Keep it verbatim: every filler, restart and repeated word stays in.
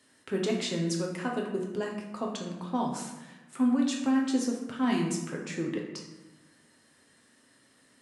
Projections were covered with black cotton cloth, from which branches of pines protruded.